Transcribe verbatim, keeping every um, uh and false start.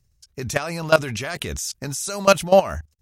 Italian leather jackets, and so much more.